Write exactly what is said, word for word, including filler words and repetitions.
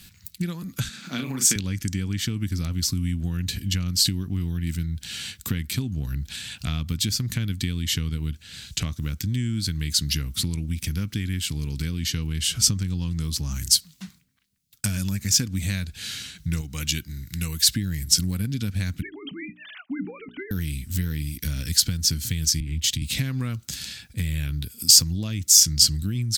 you know, I don't want to say like The Daily Show because obviously we weren't Jon Stewart, we weren't even Craig Kilborn, uh, but just some kind of daily show that would talk about the news and make some jokes, a little Weekend Update-ish, a little Daily Show-ish, something along those lines. Uh, and like I said, we had no budget and no experience, and what ended up happening was we, we bought a very, very uh, expensive, fancy H D camera and some lights and some green